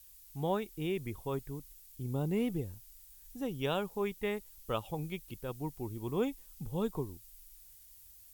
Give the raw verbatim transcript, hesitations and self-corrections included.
মই এই বিষয়টোত ইমানেই বেয়া যে ইয়াৰ সৈতে প্ৰাসংগিক কিতাপবোৰ পঢ়িবলৈ ভয় কৰোঁ।